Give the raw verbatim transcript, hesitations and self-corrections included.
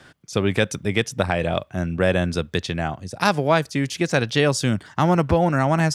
So we get to they get to the hideout, and Red ends up bitching out. He's like, I have a wife, dude. She gets out of jail soon. I want to bone her. I want to have